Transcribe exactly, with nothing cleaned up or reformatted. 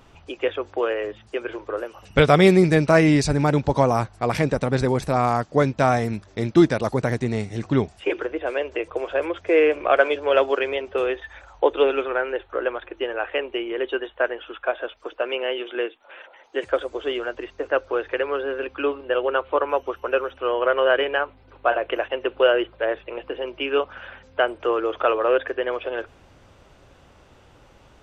y que eso pues siempre es un problema. Pero también intentáis animar un poco a la, a la gente a través de vuestra cuenta en, en Twitter, la cuenta que tiene el club. Sí, precisamente. Como sabemos que ahora mismo el aburrimiento es otro de los grandes problemas que tiene la gente, y el hecho de estar en sus casas pues también a ellos les les causa pues oye una tristeza, pues queremos desde el club de alguna forma pues poner nuestro grano de arena para que la gente pueda distraerse. En este sentido, tanto los colaboradores que tenemos en el